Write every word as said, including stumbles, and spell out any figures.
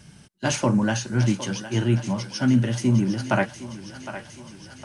Las fórmulas, los dichos y ritmos son imprescindibles para